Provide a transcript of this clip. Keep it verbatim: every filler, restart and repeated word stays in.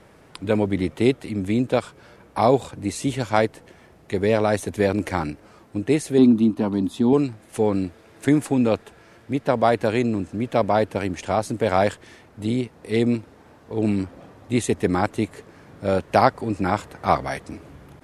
der Mobilität im Winter auch die Sicherheit gewährleistet werden kann. Und deswegen die Intervention von fünfhundert Mitarbeiterinnen und Mitarbeitern im Straßenbereich, die eben um diese Thematik äh, Tag und Nacht arbeiten.